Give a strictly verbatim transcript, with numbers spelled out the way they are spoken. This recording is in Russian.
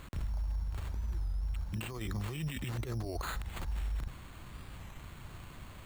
Джой, выйди из Sberbox.